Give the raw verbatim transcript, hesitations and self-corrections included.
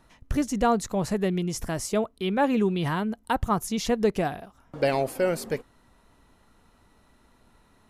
présidente du conseil d'administration, et Marie-Lou Mihan, apprentie chef de chœur. Bien, on fait un spectacle